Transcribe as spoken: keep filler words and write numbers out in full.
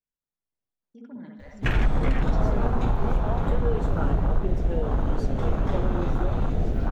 Y como una clase.